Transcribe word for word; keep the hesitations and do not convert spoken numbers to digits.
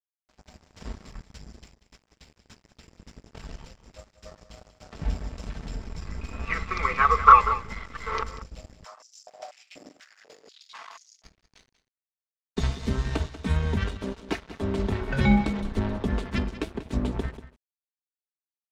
Houston, we have a problem.